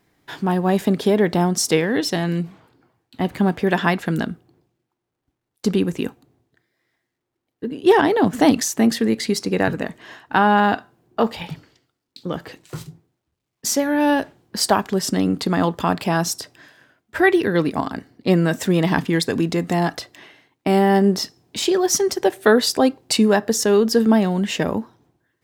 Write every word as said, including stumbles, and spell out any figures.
My wife and kid are downstairs, and I've come up here to hide from them. To be with you. Yeah, I know. Thanks. Thanks for the excuse to get out of there. Uh, okay. Look, Sarah stopped listening to my old podcast pretty early on in the three and a half years that we did that. And she listened to the first like two episodes of my own show.